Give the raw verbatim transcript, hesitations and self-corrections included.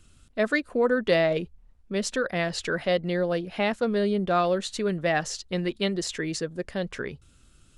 Every quarter day, Mister Astor had nearly half a million dollars to invest in the industries of the country.